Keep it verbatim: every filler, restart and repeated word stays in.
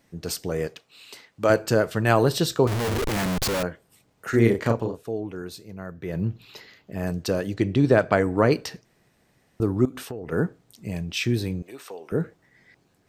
display it. But uh, for now, let's just go ahead and uh, create a couple of folders in our bin. And uh, you can do that by right the root folder and choosing new folder.